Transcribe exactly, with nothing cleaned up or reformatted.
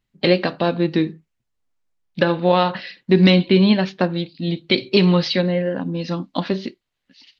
Elle est capable de d'avoir, de maintenir la stabilité émotionnelle à la maison. En fait, c'est